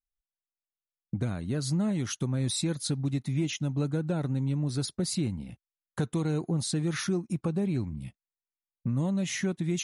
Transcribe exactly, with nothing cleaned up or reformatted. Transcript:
Да, я знаю, что мое сердце будет вечно благодарным Ему за спасение, которое Он совершил и подарил мне. Но насчет вечного